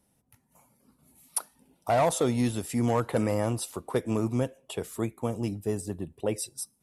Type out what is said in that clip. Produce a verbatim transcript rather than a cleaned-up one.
I also use a few more commands for quick movement to frequently visited places.